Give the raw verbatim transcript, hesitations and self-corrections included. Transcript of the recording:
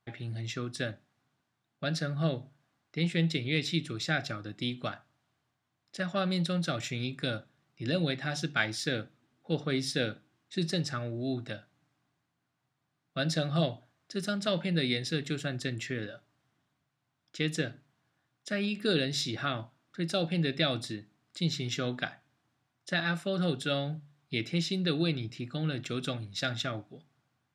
平衡修正。完成后，点选检阅器左下角的滴管，在画面中找寻一个你认为它是白色或灰色，是正常无误的。完成后，这张照片的颜色就算正确了。接着，再依个人喜好对照片的调子进行修改。在 AppPhoto 中也贴心的为你提供了九种影像效果，